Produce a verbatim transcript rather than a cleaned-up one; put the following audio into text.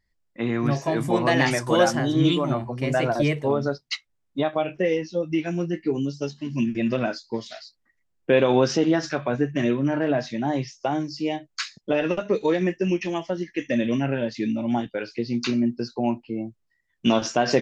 eh, No usted, vos confunda sos mi las mejor cosas, amigo, no mijo, confundan quédese las quieto. cosas. Y aparte de eso, digamos de que uno estás confundiendo las cosas, pero vos serías capaz de tener una relación a distancia. La verdad, pues obviamente es mucho más fácil que tener una relación normal, pero es que simplemente es como que no estás